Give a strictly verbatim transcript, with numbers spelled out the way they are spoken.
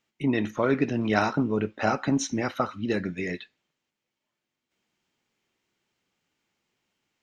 In den folgenden Jahren wurde Perkins mehrfach wiedergewählt.